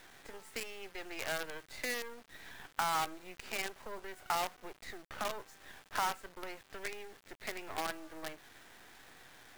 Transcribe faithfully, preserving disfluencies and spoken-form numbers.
conceived in the other two. Um, you can pull this off with two coats, possibly three, depending on the length